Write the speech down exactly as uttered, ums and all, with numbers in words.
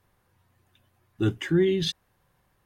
The trees